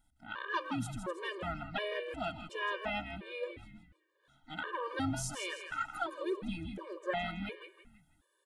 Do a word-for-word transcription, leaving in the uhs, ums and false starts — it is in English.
I used to remember the bad club you drive after you. And I remember saying, I'll come with you, don't drag me.